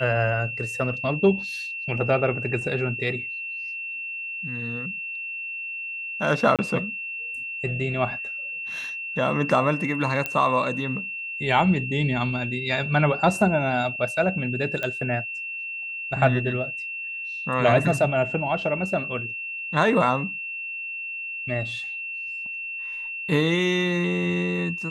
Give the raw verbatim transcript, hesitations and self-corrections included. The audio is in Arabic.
آه كريستيانو رونالدو، ولا ده ضربة الجزاء جون تيري؟ مم. ماشي يا عم سام. اديني واحدة. يا عم انت عمال تجيب لي حاجات صعبة وقديمة. يا عم اديني يا عم دي، يعني ما انا ب... اصلا انا بسألك من بداية الالفينات لحد مم. دلوقتي. اه يا لو عم عايز مثلا كده. من ألفين وعشرة مثلا قول لي. ايوه يا عم. ماشي. ايه